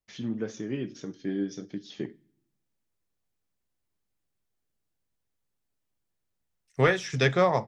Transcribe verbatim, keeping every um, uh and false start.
film ou de la série, et ça me fait, ça me fait kiffer. Ouais, je suis d'accord.